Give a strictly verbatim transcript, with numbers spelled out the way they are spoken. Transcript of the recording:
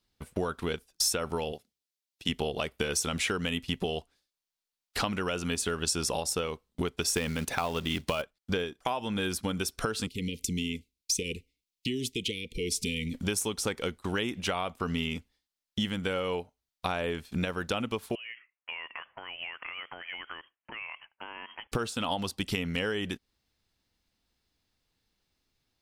I've worked with several people like this, and I'm sure many people come to resume services also with the same mentality. But the problem is when this person came up to me, said, here's the job posting. This looks like a great job for me, even though I've never done it before. Person almost became married.